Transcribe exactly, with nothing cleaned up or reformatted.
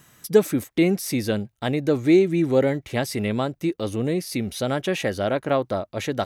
The फिफ्टेन्थ season आनी the way we weren't ह्या सिनेमांत ती अजूनय सिम्पसनाच्या शेजाराक रावता अशें दाखयलें.